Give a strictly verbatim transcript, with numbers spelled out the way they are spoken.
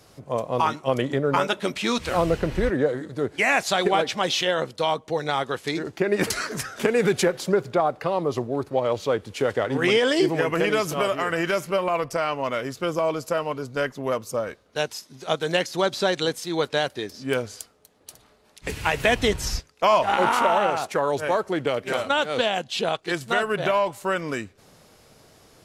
Uh, on, on, the, on the internet? On the computer. On the computer, yeah. Yes, I watch like, my share of dog pornography. Kenny, Kenny the Jet Smith dot com is a worthwhile site to check out. Even really? When, even yeah, but he does, spend, Ernie, he does spend a lot of time on that. He spends all his time on this next website. That's uh, the next website? Let's see what that is. Yes. I bet it's... Oh, ah, oh Charles, Charles Barkley dot com. It's not yes. bad, Chuck. It's, it's very dog-friendly.